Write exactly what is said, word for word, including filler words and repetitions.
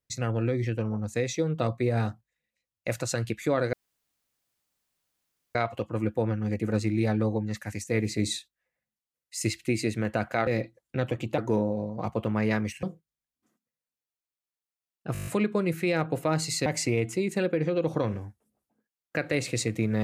συναρμολόγηση των μονοθέσεων, τα οποία έφτασαν και πιο αργά από το προβλεπόμενο για τη Βραζιλία λόγω μιας καθυστέρησης στις πτήσεις με τα κάρ, να το κοιτάω από το Μαϊάμι στο. Αφού λοιπόν η Φ I A αποφάσισε να πράξει έτσι, ήθελε περισσότερο χρόνο. Κατέσχεσε την